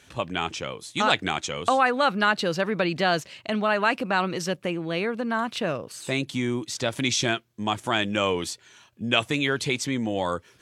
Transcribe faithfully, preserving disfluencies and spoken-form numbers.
pub nachos. You uh, like nachos. Oh, I love nachos. Everybody does. And what I like about them is that they layer the nachos. Thank you. Stephanie Shemp, my friend, knows nothing irritates me more